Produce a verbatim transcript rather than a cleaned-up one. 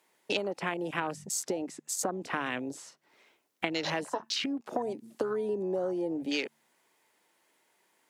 in a tiny house stinks sometimes, and it has two point three million views.